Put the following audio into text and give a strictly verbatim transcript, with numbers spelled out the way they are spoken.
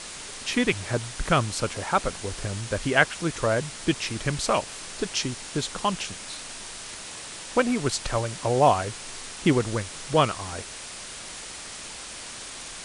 Cheating had become such a habit with him that he actually tried to cheat himself, to cheat his conscience. When he was telling a lie, he would wink one eye.